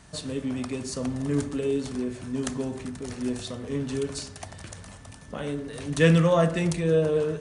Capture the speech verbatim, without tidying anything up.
Maybe we get some new players, we have new goalkeepers, we have some injured. But in, in general, I think uh,